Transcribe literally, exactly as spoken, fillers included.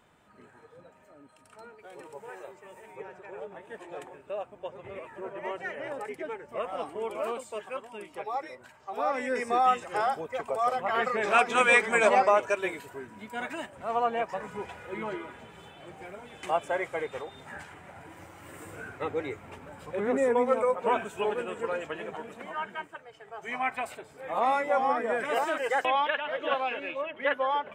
हमारी डिमांड है कि हमारा कार्ड एक मिनट हम बात कर लेंगे। बात सारे खड़े करो। हाँ बोलिए। हाँ ये